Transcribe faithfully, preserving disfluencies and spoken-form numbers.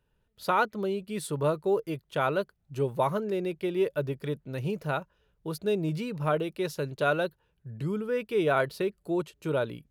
सात मई की सुबह को एक चालक, जो वाहन लेने के लिए अधिकृत नहीं था, उसने निजी भाड़े के संचालक ड्यूलवे के यार्ड से कोच चुरा ली।